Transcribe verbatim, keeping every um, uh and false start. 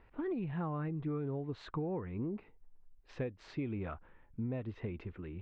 "Funny how I'm doing all the scoring," said Celia meditatively.